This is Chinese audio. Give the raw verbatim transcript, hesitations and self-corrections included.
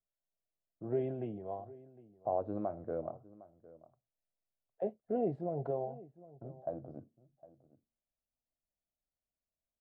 Really 吗？好，就是慢歌嘛。哎，Really 是慢歌吗？嗯，还是不是？